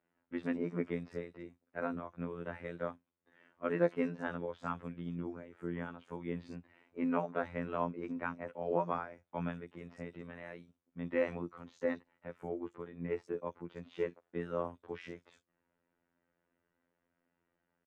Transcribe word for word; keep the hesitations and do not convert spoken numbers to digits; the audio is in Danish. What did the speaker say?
Hvis man ikke vil gentage det, er der nok noget, der halter. Og det, der kendetegner vores samfund lige nu, er ifølge Anders Fogh Jensen en norm, der handler om ikke engang at overveje, om man vil gentage det, man er i, men derimod konstant have fokus på det næste og potentielt bedre projekt.